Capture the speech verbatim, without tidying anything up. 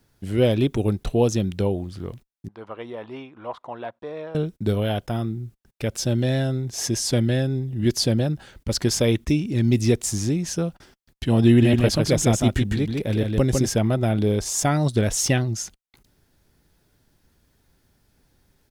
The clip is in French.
veut aller pour une troisième dose, là, il devrait y aller lorsqu'on l'appelle, il devrait attendre quatre semaines, six semaines, huit semaines, parce que ça a été médiatisé, ça. Puis on a eu l'impression que la santé, santé publique, publique elle n'allait pas nécessairement dans le sens de la science.